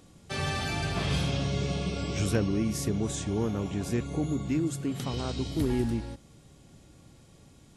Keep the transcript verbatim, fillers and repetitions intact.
José Luiz se emociona ao dizer como Deus tem falado com ele